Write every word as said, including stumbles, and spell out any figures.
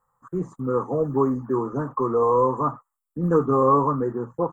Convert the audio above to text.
Prisme rhomboïdaux incolore, inodore mais de forte